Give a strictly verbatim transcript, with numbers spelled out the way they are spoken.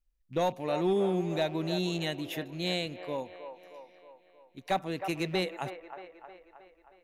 Dopo la lunga agonia di Chernenko, il capo del K G B